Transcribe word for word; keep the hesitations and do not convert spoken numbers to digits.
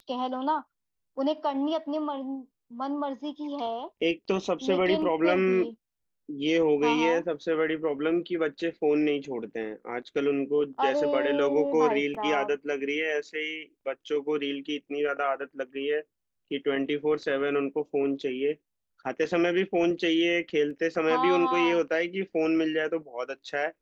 कह लो ना, उन्हें करनी अपनी मर, मन मर्जी की है। एक तो सबसे बड़ी लेकिन फिर प्रॉब्लम भी। ये हो हाँ गई है, हाँ। सबसे बड़ी प्रॉब्लम कि बच्चे फोन नहीं छोड़ते हैं आजकल। उनको जैसे बड़े लोगों अरे को भाई रील की साहब। आदत लग रही है, ऐसे ही बच्चों को रील की इतनी ज्यादा आदत लग गई है कि ट्वेंटी फोर सेवन उनको फोन चाहिए। खाते समय भी फोन चाहिए, खेलते समय भी हाँ उनको ये हाँ। होता है कि फोन मिल जाए तो बहुत अच्छा है।